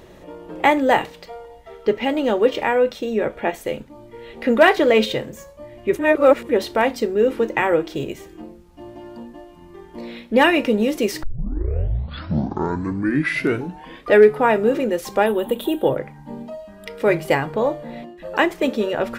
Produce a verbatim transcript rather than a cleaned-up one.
and left, depending on which arrow key you are pressing. Congratulations! You've programmed your sprite to move with arrow keys. Now you can use these animation that require moving the sprite with the keyboard. For example, I'm thinking of